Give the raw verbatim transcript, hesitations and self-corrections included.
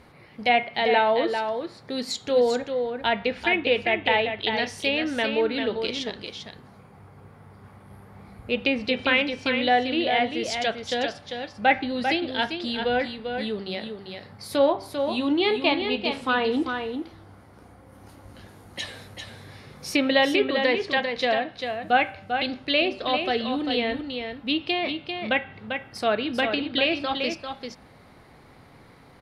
that allows, that allows to store, to store a different, a different data, data type in a same, in a memory, same memory location. location. It is defined, it is defined similarly, similarly as structures, structures but using, but using a keyword, a keyword union. union. So, so union, union can be can defined, be defined similarly, similarly to the structure, to the structure but, but in place, in place of a union, of a union we can, we can but but sorry, but sorry, in place, but in place of, of